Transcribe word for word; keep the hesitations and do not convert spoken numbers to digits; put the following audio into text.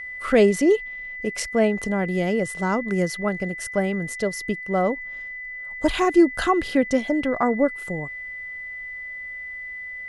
"Crazy?" exclaimed Thénardier, as loudly as one can exclaim and still speak low. "What have you come here to hinder our work for?"